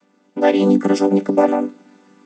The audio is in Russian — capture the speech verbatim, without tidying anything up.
Варенье, крыжовник и банан.